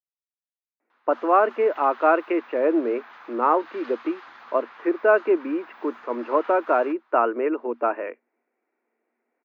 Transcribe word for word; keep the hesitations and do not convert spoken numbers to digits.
पतवार के आकार के चयन में नाव की गति और स्थिरता के बीच कुछ समझौताकारी तालमेल होता है।